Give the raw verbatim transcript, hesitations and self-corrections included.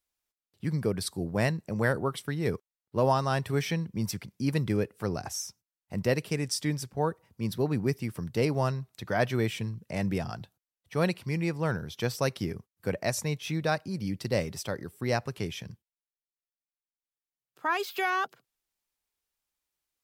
You can go to school when and where it works for you. Low online tuition means you can even do it for less. And dedicated student support means we'll be with you from day one to graduation and beyond. Join a community of learners just like you. Go to S N H U dot E D U today to start your free application. Price drop?